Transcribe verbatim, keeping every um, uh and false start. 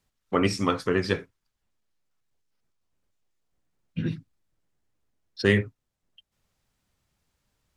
Buenísima experiencia. Sí.